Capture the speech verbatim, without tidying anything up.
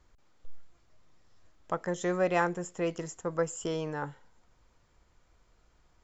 покажи варианты строительства бассейна